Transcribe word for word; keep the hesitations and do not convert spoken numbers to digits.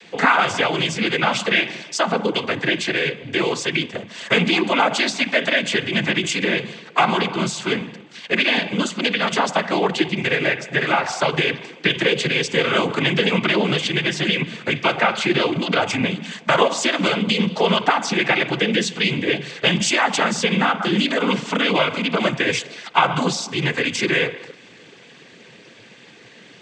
Ocazia unei zile de naștere s-a făcut o petrecere deosebită. În timpul acestei petreceri, din nefericire, a murit un sfânt. E bine, nu spune bine aceasta că orice timp de relax, de relax sau de petrecere este rău. Când ne întâlnim împreună și ne veselim, îi păcat și rău, nu, dragii mei. Dar observăm din conotațiile care le putem desprinde în ceea ce a însemnat liberul frâu al firii pământești, adus din nefericire